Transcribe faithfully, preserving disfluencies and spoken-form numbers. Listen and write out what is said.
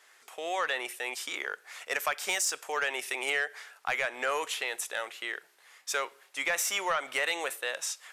support anything here. And if I can't support anything here, I got no chance down here. So do you guys see where I'm getting with this?